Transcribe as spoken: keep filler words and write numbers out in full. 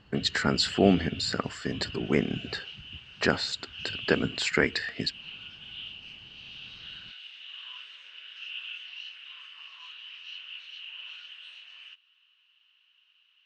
going to transform himself into the wind just to demonstrate his